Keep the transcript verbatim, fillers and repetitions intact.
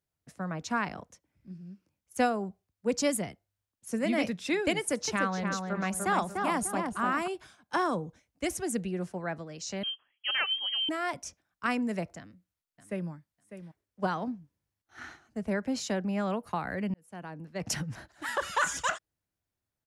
for my child. Mm-hmm. So which is it? So then, you get I, to choose. then it's a challenge, it's a challenge for myself. For myself. Yes, yes, like, like I, oh, this was a beautiful revelation. That I'm the victim. Say more. Say more. Well, the therapist showed me a little card and it said I'm the victim.